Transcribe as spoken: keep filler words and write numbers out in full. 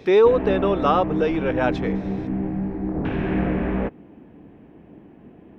તેઓ તેનો લાભ લઈ રહ્યા છે.